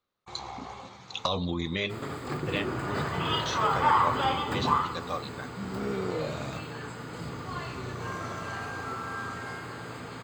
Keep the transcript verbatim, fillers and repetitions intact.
El moviment pren una denominació cada cop més anticatòlica.